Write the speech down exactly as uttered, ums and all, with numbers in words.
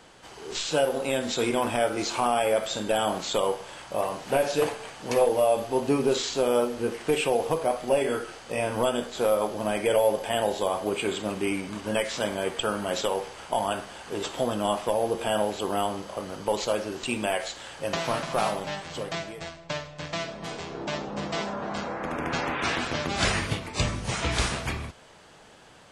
settle in so you don't have these high ups and downs. So um, that's it. We'll, uh, we'll do this, uh, the official hookup later and run it uh, when I get all the panels off, which is going to be the next thing I turn myself on, is pulling off all the panels around on the, both sides of the T-Max and the front crowling so I can get